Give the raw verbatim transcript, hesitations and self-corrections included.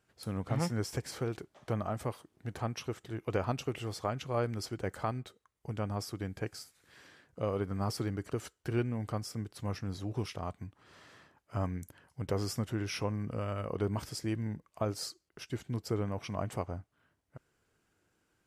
Sondern du kannst mhm. in das Textfeld dann einfach mit handschriftlich oder handschriftlich was reinschreiben, das wird erkannt und dann hast du den Text äh, oder dann hast du den Begriff drin und kannst damit zum Beispiel eine Suche starten. Ähm, und das ist natürlich schon, äh, oder macht das Leben als Stiftnutzer dann auch schon einfacher.